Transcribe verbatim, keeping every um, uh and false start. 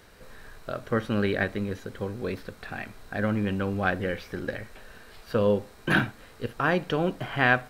Uh, personally, I think it's a total waste of time. I don't even know why they're still there. So if I don't have